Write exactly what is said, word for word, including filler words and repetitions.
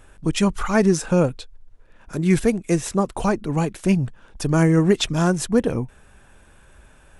but your pride is hurt, and you think it's not quite the right thing to marry a rich man's widow.